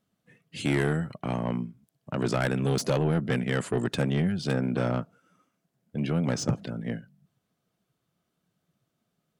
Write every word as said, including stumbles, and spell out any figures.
here. Um, I reside in Lewis, Delaware. Been here for over ten years and uh, enjoying myself down here.